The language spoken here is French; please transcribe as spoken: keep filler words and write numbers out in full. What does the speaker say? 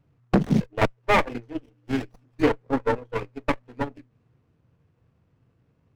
La part les eaux du Dieu est située en Provence, dans le département de